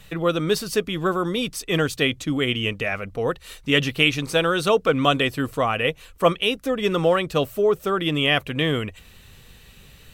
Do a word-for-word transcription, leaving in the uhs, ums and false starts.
where the Mississippi River meets Interstate two eighty in Davenport. The Education Center is open Monday through Friday from eight thirty in the morning till four thirty in the afternoon.